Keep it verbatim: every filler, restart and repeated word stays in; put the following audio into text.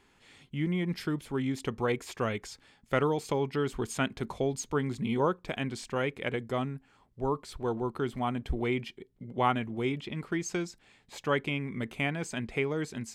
Union troops were used to break strikes. Federal soldiers were sent to Cold Springs, New York to end a strike at a gun works where workers wanted to wage wanted wage increases. Striking mechanists and tailors in